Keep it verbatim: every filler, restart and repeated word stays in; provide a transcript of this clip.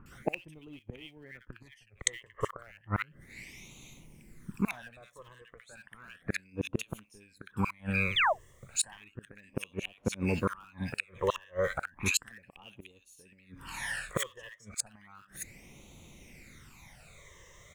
ultimately they were in a position to take it for granted, right? No, I mean, that's one hundred percent correct. And the differences between Scottie Pippen and Phil Jackson and LeBron and David Blatt are, are just kind of obvious. I mean, Phil Jackson's coming off